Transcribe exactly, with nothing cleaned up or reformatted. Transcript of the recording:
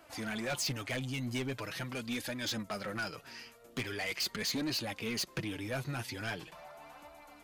nacionalidad, sino que alguien lleve, por ejemplo, diez años empadronado. Pero la expresión es la que es, prioridad nacional.